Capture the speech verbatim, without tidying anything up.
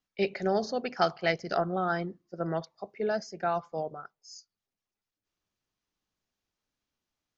It can also be calculated online for the most popular cigar formats.